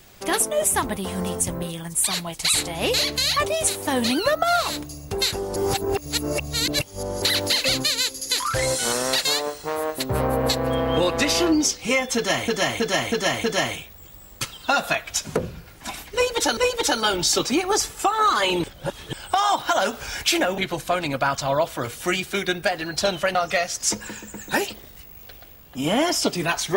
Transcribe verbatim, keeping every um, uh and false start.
does know somebody who needs a meal and somewhere to stay, and he's phoning them up. Auditions here today, today, today, today, today. Perfect. Leave it, leave it alone, Sooty. It was fine. Oh, hello. Do you know people phoning about our offer of free food and bed in return for our guests? Hey? Yes, Sooty, that's right.